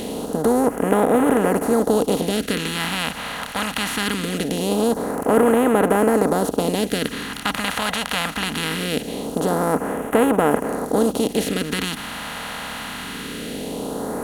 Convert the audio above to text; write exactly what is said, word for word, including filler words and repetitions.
دو نوعمر لڑکیوں کو اغوا کر لیا ہے، ان کے سر مونڈ دیے ہیں اور انہیں مردانہ لباس پہنا کر اپنے فوجی کیمپ لے گیا ہے، جہاں کئی بار ان کی عصمت دری